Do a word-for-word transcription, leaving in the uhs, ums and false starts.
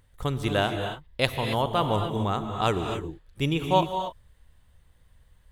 খন জিলা এশ নটা মহকুমা আৰু তিনিশ